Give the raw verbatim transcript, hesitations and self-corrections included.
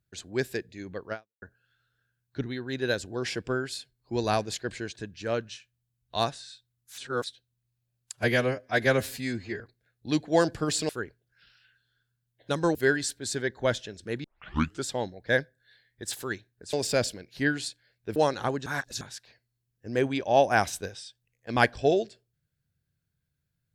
with it do, but rather could we read it as worshipers who allow the scriptures to judge us first? I got a, I got a few here. Lukewarm, personal, free. Number one, very specific questions. Maybe read this home, okay? It's free. It's an assessment. Here's the one I would just ask, and may we all ask this. Am I cold?